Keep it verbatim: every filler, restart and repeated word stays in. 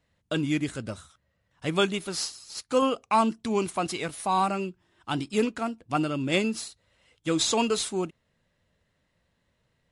in hierdie gedig. Hy wil die verskil aantoon van sy ervaring aan die een kant, wanneer 'n mens jou sondes voor